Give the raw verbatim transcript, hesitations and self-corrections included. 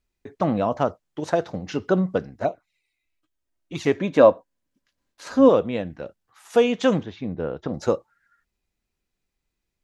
动摇他独裁统治根本的一些比较侧面的非政治性的政策，